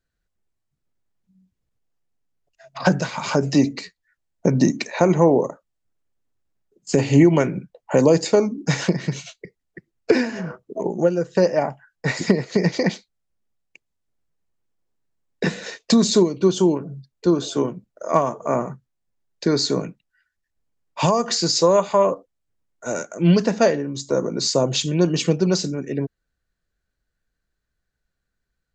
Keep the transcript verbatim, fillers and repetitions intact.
حد حديك حديك هل هو ذا هيومن هايلايت فيلم ولا ثائع؟ تو سون تو سون تو سون اه اه تو سون. هاكس الصراحة آه، متفائل المستقبل الصراحة، مش من مش من ضمن الناس اللي